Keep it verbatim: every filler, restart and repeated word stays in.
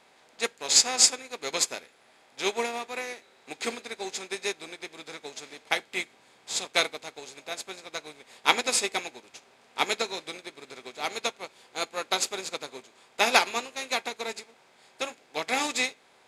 जे प्रशासनिक व्यवस्था रे जो भाई भाव में मुख्यमंत्री कहते हैं दुर्नीति विरुद्ध कहते फाइव टी सरकार कथा कहते ट्रांसपेरेंसी कथा कहते आम तो से कम करुँ आम तो दुर्नीति विरुद्ध कहूँ आम तो ट्रांसपेरेंसी कथा कहूँ ताहले आम कहीं अटक कर तेणु घटना हूँ